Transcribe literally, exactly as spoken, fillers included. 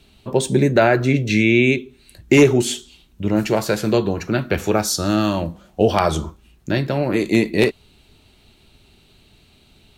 a possibilidade de erros durante o acesso endodôntico, né? Perfuração ou rasgo, né? Então, é, é,